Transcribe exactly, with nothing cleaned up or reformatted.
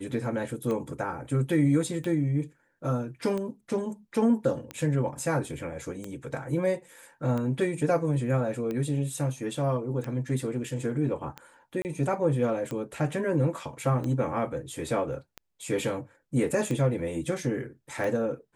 就对他们来说作用不大。就是对于尤其是对于呃中中中等甚至往下的学生来说意义不大，因为嗯，对于绝大部分学校来说，尤其是像学校如果他们追求这个升学率的话，对于绝大部分学校来说，他真正能考上一本二本学校的学生，也在学校里面也就是排的